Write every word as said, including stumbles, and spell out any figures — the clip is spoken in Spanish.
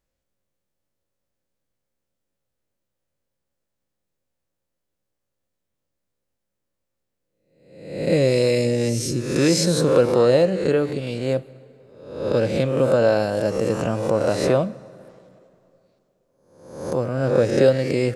Eh, si tuviese un superpoder, creo que me iría, por ejemplo, para la teletransportación, por una cuestión de que es